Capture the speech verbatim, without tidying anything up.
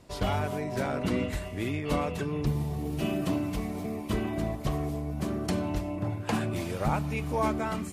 Žádný, žádný, bývá tu. I ratico a canzone.